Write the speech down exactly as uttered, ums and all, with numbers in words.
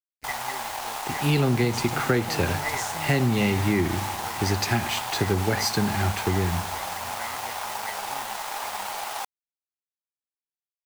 The elongated crater Hényi U is attached to the western outer rim.